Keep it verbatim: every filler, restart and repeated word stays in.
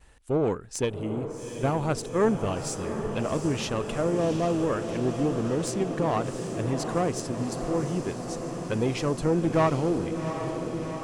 For, said he, thou hast earned thy sleep, and others shall carry on thy work, and reveal the mercy of God and his Christ to these poor heathens. Then they shall turn to God wholly.